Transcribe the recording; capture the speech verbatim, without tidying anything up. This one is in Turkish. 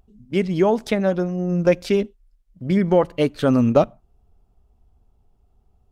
bir yol kenarındaki billboard ekranında